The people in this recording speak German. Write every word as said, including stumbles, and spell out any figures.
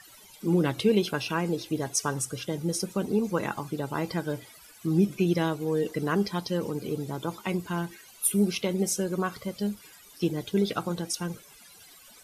natürlich wahrscheinlich wieder Zwangsgeständnisse von ihm, wo er auch wieder weitere Mitglieder wohl genannt hatte und eben da doch ein paar Zugeständnisse gemacht hätte, die natürlich auch unter Zwang